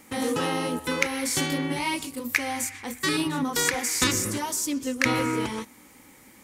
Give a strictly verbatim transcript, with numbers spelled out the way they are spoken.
The way, the way she can make you confess. I think I'm obsessed, she's just simply right there.